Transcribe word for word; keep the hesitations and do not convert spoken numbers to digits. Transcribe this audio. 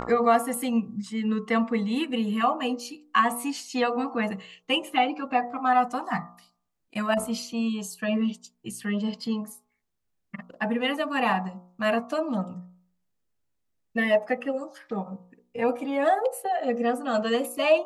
Eu gosto, assim, de no tempo livre realmente assistir alguma coisa. Tem série que eu pego pra maratonar. Eu assisti Stranger, Stranger Things, a primeira temporada, maratonando, na época que lançou. Eu criança, eu criança não, adolescente.